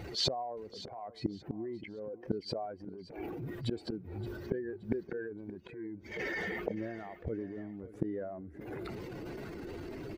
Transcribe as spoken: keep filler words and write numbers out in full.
solid with epoxy, re-drill it to the size of the, just a bigger, bit bigger than the tube, and then I'll put it in with the um,